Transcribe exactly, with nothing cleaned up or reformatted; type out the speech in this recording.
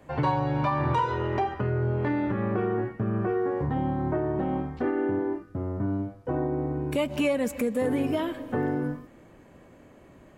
¿Qué quieres que te diga?